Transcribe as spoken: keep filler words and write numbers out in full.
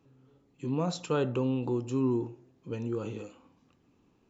You must try Dangojiru when you are here.